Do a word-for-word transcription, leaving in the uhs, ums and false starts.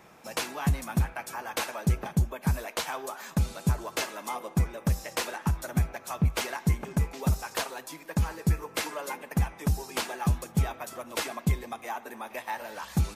බදිවානේ මං අට කාලා කටවල් දෙක උඹට අනලා කැවුවා උඹ තරුවක් කරලා මාව පොළවට එවලා අතරමැද කවි තියලා එයු ලොකු වරද කරලා ජීවිත කාලේ පෙර පුරලා ළඟට ගත්තේ උඹ ඉබලා උඹ කියා පදුරන් නොකියම කෙල්ල මගේ ආදරේ මගේ හැරලා